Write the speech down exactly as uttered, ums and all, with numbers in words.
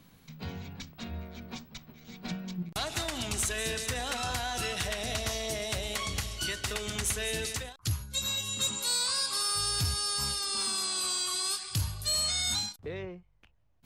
तुमसे प्यार है कि तुमसे प्यार। ए